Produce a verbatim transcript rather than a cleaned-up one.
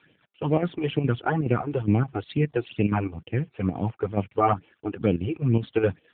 So war es mir schon das ein oder andere Mal passiert, dass ich in meinem Hotelzimmer aufgewacht war und überlegen musste,